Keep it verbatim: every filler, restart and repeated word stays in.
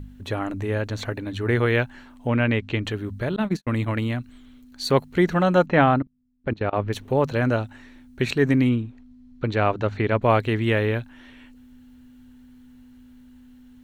ਜਾਣਦੇ ਆ ਜਾਂ ਸਾਡੇ ਨਾਲ ਜੁੜੇ ਹੋਏ ਆ, ਉਹਨਾਂ ਨੇ ਇੱਕ ਇੰਟਰਵਿਊ ਪਹਿਲਾਂ ਵੀ ਸੁਣੀ ਹੋਣੀ ਆ। ਸੁਖਪ੍ਰੀਤ ਹੋਣਾ ਦਾ ਧਿਆਨ ਪੰਜਾਬ ਵਿੱਚ ਬਹੁਤ ਰਹਿੰਦਾ। ਪਿਛਲੇ ਦਿਨੀਂ ਪੰਜਾਬ ਦਾ ਫੇਰਾ ਪਾ ਕੇ ਵੀ ਆਏ ਆ।